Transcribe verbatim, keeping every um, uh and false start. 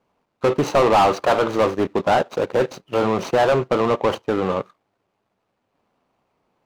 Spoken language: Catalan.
Tot i salvar els càrrecs dels diputats, aquests renunciaren per una qüestió d'honor.